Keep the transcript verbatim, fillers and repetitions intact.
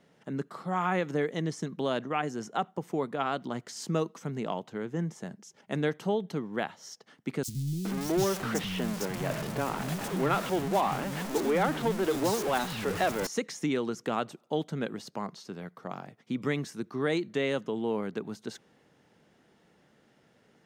and the cry of their innocent blood rises up before God like smoke from the altar of incense. And they're told to rest because more Christians are yet to die. We're not told why, but we are told that it won't last forever. The sixth seal is God's ultimate response to their cry. He brings the great day of the Lord that was described